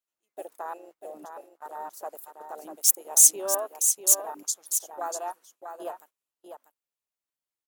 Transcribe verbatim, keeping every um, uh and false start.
I per tant, doncs, ara s'ha de fer tota la investigació, que seran Mossos d'Esquadra i a partir